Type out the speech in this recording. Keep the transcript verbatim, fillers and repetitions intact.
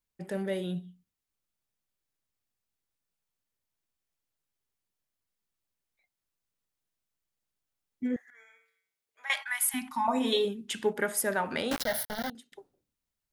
Eu também. Hum. Mas, mas você corre, tipo, profissionalmente, assim, tipo.